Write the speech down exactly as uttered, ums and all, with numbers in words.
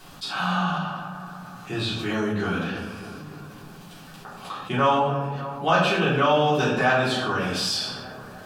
is very good. You know, I want you to know that that is grace.